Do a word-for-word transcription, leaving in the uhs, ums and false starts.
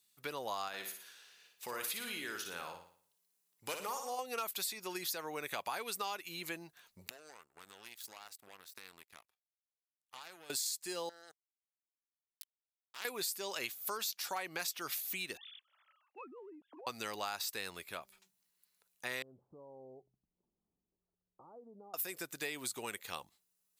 been alive for a few years now, but not long enough to see the Leafs ever win a cup. I was not even born when the Leafs last won a Stanley Cup. I was still, I was still a first trimester fetus on their last Stanley Cup. And so I did not think that the day was going to come